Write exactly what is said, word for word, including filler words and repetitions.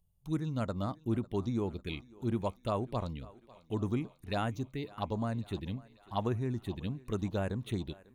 പൂരിൽ നടന്ന ഒരു പൊതുയോഗത്തിൽ ഒരു വക്താവ് പറഞ്ഞു, ഒടുവിൽ രാജ്യത്തെ അപമാനിച്ചതിനും അവഹേളിച്ചതിനും പ്രതികാരം ചെയ്തു.